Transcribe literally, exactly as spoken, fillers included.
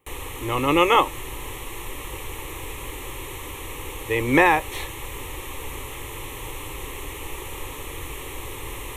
No, no, no, no. They met